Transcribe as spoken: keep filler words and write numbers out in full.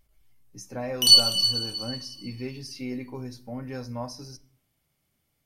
Extraia os dados relevantes e veja se ele corresponde às nossas expectativas.